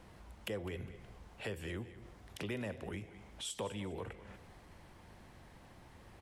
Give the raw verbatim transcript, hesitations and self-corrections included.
Gewyn, Heddiw, Glyn Ebwy, Storiwr.